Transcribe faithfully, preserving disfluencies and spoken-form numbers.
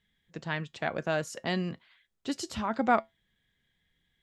the time to chat with us and just to talk about